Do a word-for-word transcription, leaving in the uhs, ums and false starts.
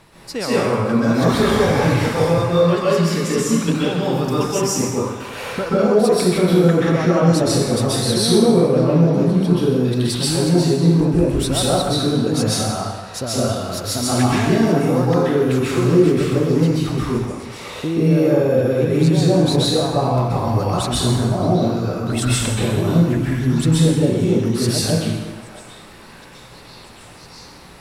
这样很难吗？而且这是concrètement votre rôle c'est quoi? Moi, c'est que je regarde cette situation, la manière dont les discussions s'est développée tout ça, parce que ça, ça, ça marche bien, et on voit que il faudrait donner un petit coup de fouet. Et euh, ils faisaient un concert par, par mois, tout simplement, euh, ils sont loin, depuis une douzaine d'années, c'est ça qui...